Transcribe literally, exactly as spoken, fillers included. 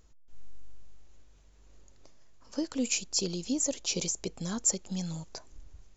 выключить телевизор через пятнадцать минут